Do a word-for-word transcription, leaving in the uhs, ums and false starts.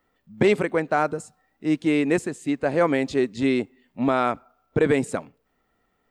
bem frequentadas e que necessita realmente de uma prevenção.